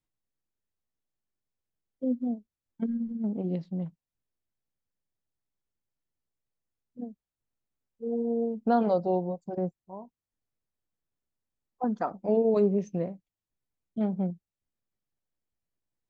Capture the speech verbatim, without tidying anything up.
うんうん。うん、いいですね。うん。えー、何の動物ですか？ワンちゃん。おー、いいですね。うんうん。